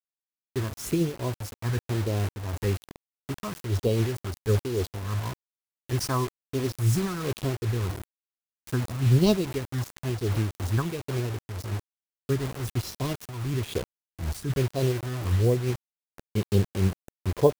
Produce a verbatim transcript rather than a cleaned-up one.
you know, seeing all this ever come down to our face, because it was dangerous, it was filthy, it was horrible. And so there was zero accountability. So you never get those kinds of details. You don't get any other person where there is responsible leadership. A superintendent, a warden, in, in, in, in corporate